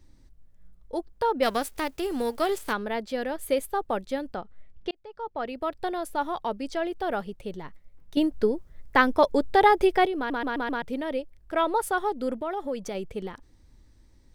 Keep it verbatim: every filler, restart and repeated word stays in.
ଉକ୍ତ ବ୍ୟବସ୍ଥାଟି ମୋଗଲ ସାମ୍ରାଜ୍ୟର ଶେଷ ପର୍ଯ୍ୟନ୍ତ କେତେକ ପରିବର୍ତ୍ତନ ସହ ଅବିଚଳିତ ରହିଥିଲା, କିନ୍ତୁ ତାଙ୍କ ଉତ୍ତରାଧିକାରୀମାନଙ୍କ ଅଧୀନରେ କ୍ରମଶଃ ଦୁର୍ବଳ ହୋଇଯାଇଥିଲା ।